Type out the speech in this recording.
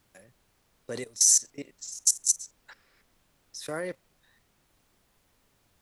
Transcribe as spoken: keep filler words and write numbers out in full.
but it was it's it's very